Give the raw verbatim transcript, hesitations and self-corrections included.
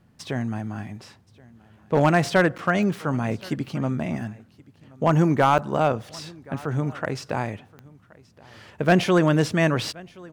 in my mind. But when I started praying for Mike, he became a man, one whom God loved and for whom Christ died. Eventually, when this man was